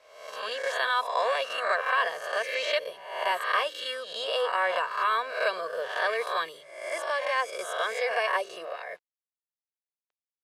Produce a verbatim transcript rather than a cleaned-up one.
twenty percent off all IQBar products plus free shipping. That's I Q B A R dot com, promo code Color twenty. This podcast is sponsored by IQBar.